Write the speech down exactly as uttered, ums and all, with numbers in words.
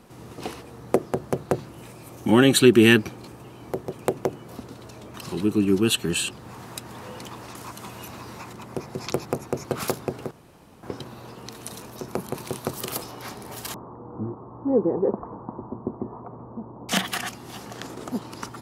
Morning, sleepyhead. I'll wiggle your whiskers. Here, Bandit.